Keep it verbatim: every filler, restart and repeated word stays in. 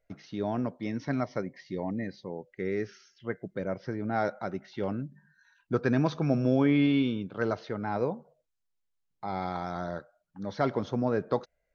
adicción o piensa en las adicciones o qué es recuperarse de una adicción, lo tenemos como muy relacionado a, no sé, al consumo de tóxicos